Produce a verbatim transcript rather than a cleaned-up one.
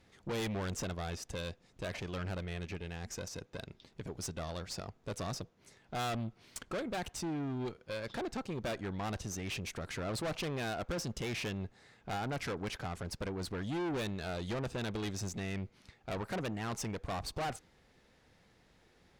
way more incentivized to, to actually learn how to manage it and access it than if it was a dollar. So that's awesome. Um, going back to uh, kind of talking about your monetization structure, I was watching uh, a presentation, uh, I'm not sure at which conference, but it was where you and uh, Jonathan, I believe is his name, uh, were kind of announcing the Props platform.